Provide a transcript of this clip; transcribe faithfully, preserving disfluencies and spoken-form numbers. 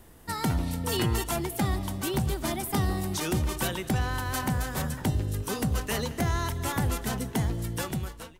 చూపు కలిపా ఊపు తెలిపా కాలు కదిపా